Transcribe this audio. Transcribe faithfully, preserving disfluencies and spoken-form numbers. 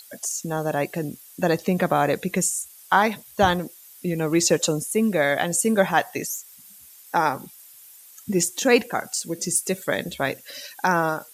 It's now that I can that I think about it, because I've done you know research on Singer, and Singer had this um, these trade cards, which is different, right? Uh,